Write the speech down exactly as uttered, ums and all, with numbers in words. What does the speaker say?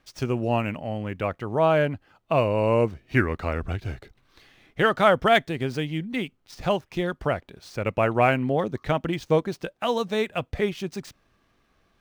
to the one and only Doctor Ryan of Hero Chiropractic. Hero Chiropractic is a unique healthcare practice set up by Ryan Moore. The company's focus to elevate a patient's experience